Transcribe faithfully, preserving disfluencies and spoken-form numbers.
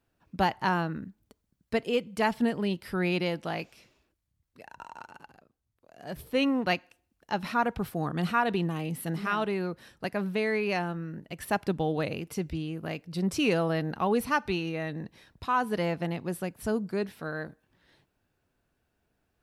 But, um, but it definitely created like uh, a thing like of how to perform and how to be nice and yeah. how to like a very um, acceptable way to be like genteel and always happy and positive. And it was like so good for